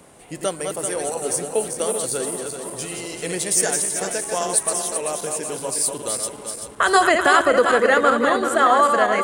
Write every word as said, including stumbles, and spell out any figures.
e também fazer obras importantes aí de emergenciais, adequar o espaço escolar para receber os nossos estudantes. A nova etapa do programa Mãos à Obra